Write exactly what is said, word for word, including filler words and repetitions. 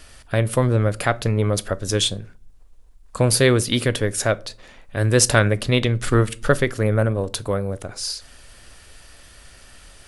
I informed them of Captain Nemo's proposition. Conseil was eager to accept, and this time the Canadian proved perfectly amenable to going with us.